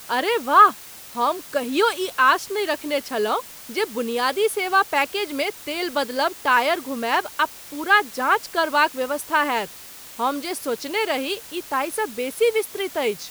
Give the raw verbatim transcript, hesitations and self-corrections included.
अरे वाह, हम कहियो ई आश नहि रखने छलहुँ जे बुनियादी सेवा पैकेजमे तेल बदलब, टायर घुमायब आ पूरा जाँच करबाक व्यवस्था होयत। हम जे सोचने रही ई ताहिसँ बेसी विस्तृत अछि।